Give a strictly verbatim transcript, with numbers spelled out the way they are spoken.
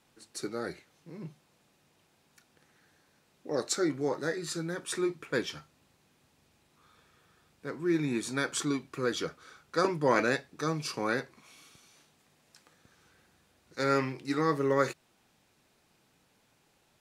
today. Mm. Well, I'll tell you what, that is an absolute pleasure. That really is an absolute pleasure. Go and buy that, go and try it. Um, you'll either like